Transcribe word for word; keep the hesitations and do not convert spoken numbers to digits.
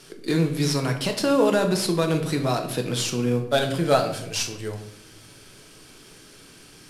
irgendwie so einer Kette oder bist du bei einem privaten Fitnessstudio? Bei einem privaten Fitnessstudio.